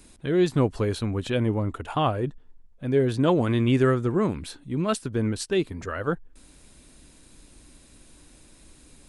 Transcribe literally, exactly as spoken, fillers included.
There is no place in which anyone could hide, and there is no one in either of the rooms. You must have been mistaken, driver."